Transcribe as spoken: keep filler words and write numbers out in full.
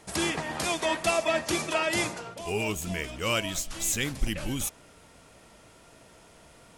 Eu não tava te traindo. Os melhores sempre buscam